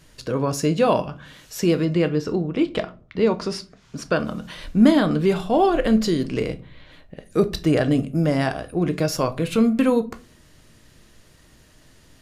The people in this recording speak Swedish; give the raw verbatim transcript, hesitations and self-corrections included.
Och vad ser jag? Ser vi delvis olika? Det är också spännande. Men vi har en tydlig uppdelning med olika saker som beror på